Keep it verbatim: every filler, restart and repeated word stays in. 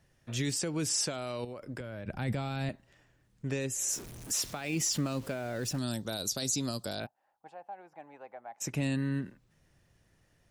Juice was so good. I got this spiced mocha or something like that, spicy mocha, which I thought it was going to be like a Mexican